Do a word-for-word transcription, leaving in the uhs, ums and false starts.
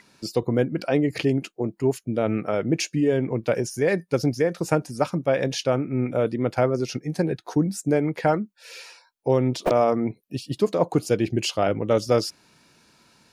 das Dokument mit eingeklinkt und durften dann äh, mitspielen und da ist sehr, da sind sehr interessante Sachen bei entstanden, äh, die man teilweise schon Internetkunst nennen kann und ähm, ich, ich durfte auch kurzzeitig mitschreiben und das, das